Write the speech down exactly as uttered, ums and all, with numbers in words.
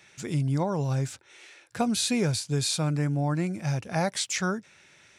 in your life, come see us this Sunday morning at Axe Church.